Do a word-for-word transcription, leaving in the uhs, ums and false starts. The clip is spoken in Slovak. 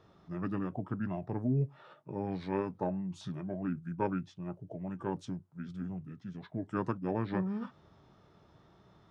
nevedeli ako keby na prvú, že tam si nemohli vybaviť nejakú komunikáciu, vyzdvihnúť deti zo škôlky a tak ďalej, že mm.